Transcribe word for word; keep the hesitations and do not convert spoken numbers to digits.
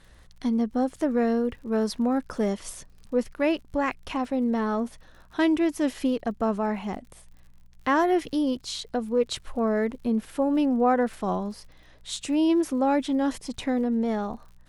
And above the road rose more cliffs, with great black cavern mouths hundreds of feet above our heads, out of each of which poured, in foaming waterfalls, streams large enough to turn a mill.